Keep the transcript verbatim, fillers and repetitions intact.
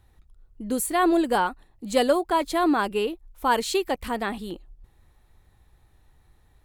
दुसरा मुलगा जलौकाच्या मागे फारशी कथा नाही.